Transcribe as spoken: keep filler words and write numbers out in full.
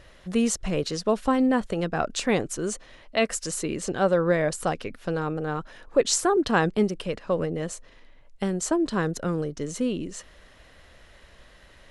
These pages will find nothing about trances, ecstasies, and other rare psychic phenomena, which sometimes indicate holiness, and sometimes only disease.